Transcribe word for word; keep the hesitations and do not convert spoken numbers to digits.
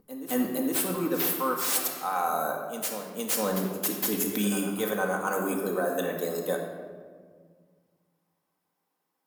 And this, and, and this would be the first uh, insulin insulin to, to be given on a, on a weekly rather than a daily dose.